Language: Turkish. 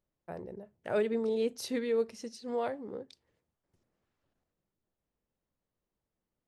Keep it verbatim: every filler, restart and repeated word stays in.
kendine. Ya öyle bir milliyetçi bir bakış açın var mı?